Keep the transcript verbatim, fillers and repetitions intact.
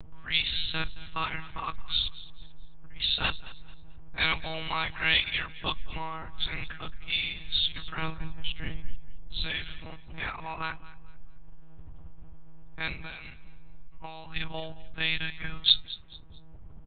Reset Firefox. Reset. And it will migrate your bookmarks and cookies, your browsing history, save them, yeah, all that. And then all the old data goes